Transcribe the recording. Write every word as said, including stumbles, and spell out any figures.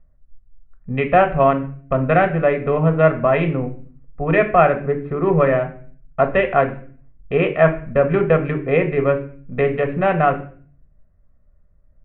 ਨਿਟਾਥੌਨ ਪੰਦਰਾਂ ਜੁਲਾਈ ਦੋ ਹਜ਼ਾਰ ਬਾਈ ਨੂੰ ਪੂਰੇ ਭਾਰਤ ਵਿੱਚ ਸ਼ੁਰੂ ਹੋਇਆ ਅਤੇ ਅੱਜ ਏ ਐਫ ਡਬਲਿਊ ਡਬਲਿਊ ਏ ਦਿਵਸ ਦੇ ਜਸ਼ਨਾਂ ਨਾਲ